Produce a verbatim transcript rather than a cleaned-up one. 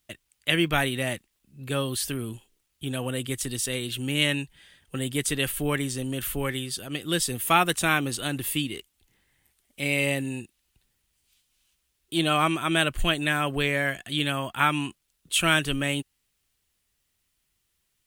everybody that goes through, you know, when they get to this age, men, when they get to their forties and mid forties, I mean, listen, Father Time is undefeated. And, you know, I'm I'm at a point now where, you know, I'm trying to maintain